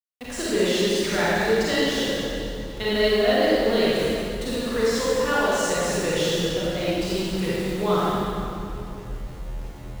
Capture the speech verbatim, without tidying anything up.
exhibitions attracted attention, and they led at length to the Crystal Palace exhibition of eighteen fifty-one.